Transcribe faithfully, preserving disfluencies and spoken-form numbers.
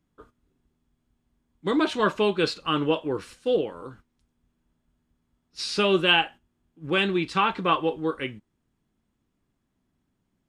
we're much more focused on what we're for, so that when we talk about what we're